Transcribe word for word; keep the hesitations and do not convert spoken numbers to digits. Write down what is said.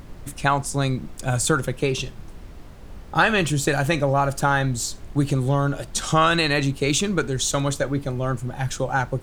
counseling uh, certification. I'm interested. I think a lot of times we can learn a ton in education, but there's so much that we can learn from actual application.